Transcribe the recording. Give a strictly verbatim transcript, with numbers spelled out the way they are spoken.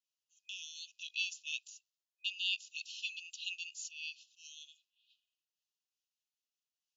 there is that innate, that human tendency for